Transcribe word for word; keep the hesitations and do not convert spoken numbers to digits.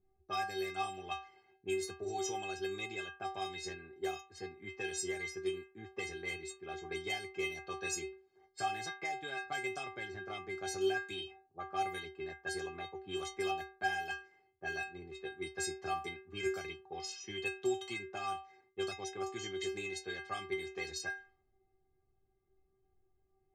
edelleen aamulla Niinistö puhui suomalaiselle medialle tapaamisen ja sen yhteydessä järjestetyn yhteisen lehdistötilaisuuden jälkeen ja totesi saaneensa käytyä kaiken tarpeellisen Trumpin kanssa läpi, vaikka arvelikin, että siellä on melko kiivas tilanne päällä. Tällä Niinistö viittasi Trumpin virkarikossyytetutkintaan, jota koskevat kysymykset Niinistön ja Trumpin yhteisessä